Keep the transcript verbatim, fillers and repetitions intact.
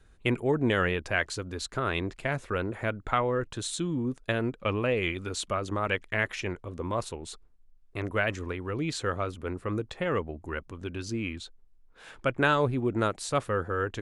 In ordinary attacks of this kind, Catherine had power to soothe and allay the spasmodic action of the muscles, and gradually release her husband from the terrible grip of the disease. But now he would not suffer her to